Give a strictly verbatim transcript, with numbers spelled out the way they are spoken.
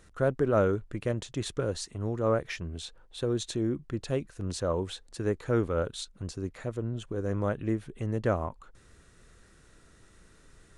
The crowd below began to disperse in all directions, so as to betake themselves to their coverts and to the caverns where they might live in the dark.